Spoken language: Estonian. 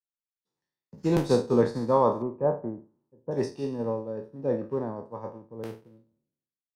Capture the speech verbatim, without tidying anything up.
Ilmselt tuleks nüüd avada kõik äpid, et päris kindel olla, et midagi põnevat vahepeal pole juhtunud.